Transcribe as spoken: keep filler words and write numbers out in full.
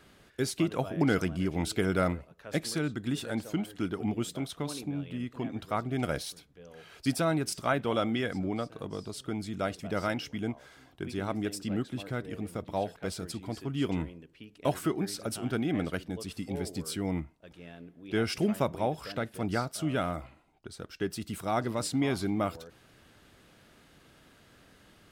Es geht auch ohne Regierungsgelder. Excel beglich ein Fünftel der Umrüstungskosten, die Kunden tragen den Rest. Sie zahlen jetzt drei Dollar mehr im Monat, aber das können Sie leicht wieder reinspielen, denn Sie haben jetzt die Möglichkeit, Ihren Verbrauch besser zu kontrollieren. Auch für uns als Unternehmen rechnet sich die Investition. Der Stromverbrauch steigt von Jahr zu Jahr. Deshalb stellt sich die Frage, was mehr Sinn macht.